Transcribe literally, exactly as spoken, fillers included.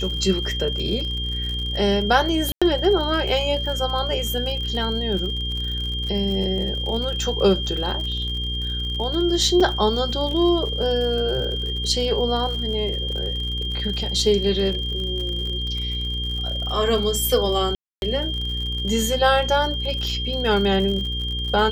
Çok cıvık da değil. Ee, ben de izlemedim ama en yakın zamanda izlemeyi planlıyorum. Ee, onu çok övdüler. Onun dışında Anadolu e, şeyi olan hani köken şeyleri araması olan diyelim, dizilerden pek bilmiyorum yani ben